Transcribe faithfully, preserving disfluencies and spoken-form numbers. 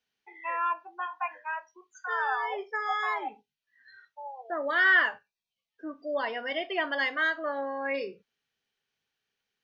แต่งงานกำลังแต่งงานชุดขาวใช่แต่ว่าคือกูอะยังไม่ได้เตรียมอะไรมากเลย